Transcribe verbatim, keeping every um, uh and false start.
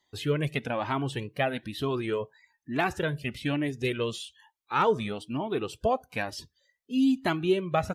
que trabajamos en cada episodio, las transcripciones de los audios, ¿no? De los podcasts. Y también vas a